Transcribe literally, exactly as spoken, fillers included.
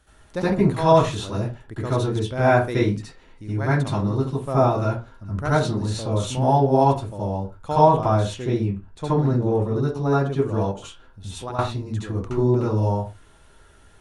Stepping cautiously because of his bare feet, he went on a little further and presently saw a small waterfall caused by a stream tumbling over a little ledge of rocks and splashing into a pool below.